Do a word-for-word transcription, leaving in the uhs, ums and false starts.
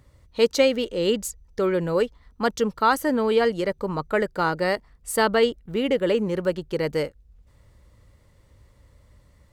HIV AIDS, தொழுநோய் மற்றும் காசநோயால் இறக்கும் மக்களுக்காக சபை வீடுகளை நிர்வகிக்கிறது.